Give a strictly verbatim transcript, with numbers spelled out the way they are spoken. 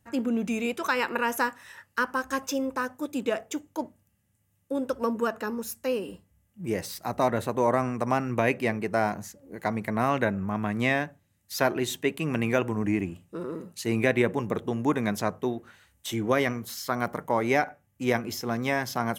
bunuh diri itu kayak merasa, apakah cintaku tidak cukup untuk membuat kamu stay? Yes, atau ada satu orang teman baik yang kita kami kenal dan mamanya sadly speaking meninggal bunuh diri. Mm-hmm. Sehingga dia pun bertumbuh dengan satu jiwa yang sangat terkoyak, yang istilahnya sangat